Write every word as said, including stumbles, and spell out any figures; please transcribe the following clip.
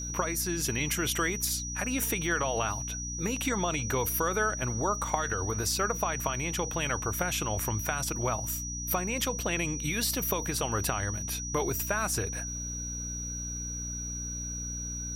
prices, and interest rates? How do you figure it all out? Make your money go further and work harder with a certified financial planner professional from Facet Wealth. Financial planning used to focus on retirement, but with Facet,